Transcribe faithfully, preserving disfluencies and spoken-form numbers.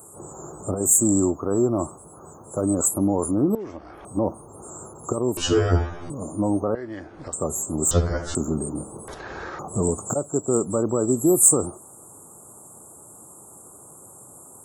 Россию и Украину, конечно, можно и нужно, но коррупция на Украине достаточно высока, к сожалению. Вот. Как эта борьба ведется,